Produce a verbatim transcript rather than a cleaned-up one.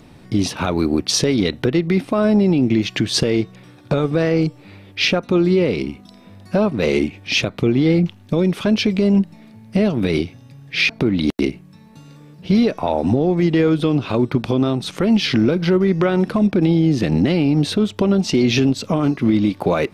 is how we would say it, but it'd be fine in English to say Hervé Chapelier, Hervé Chapelier, or in French again, Hervé Chapelier. Here are more videos on how to pronounce French luxury brand companies and names whose pronunciations aren't really quite